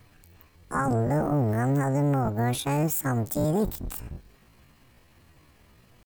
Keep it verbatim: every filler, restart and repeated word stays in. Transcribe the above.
Alle ungene hadde måke og sau samtidig.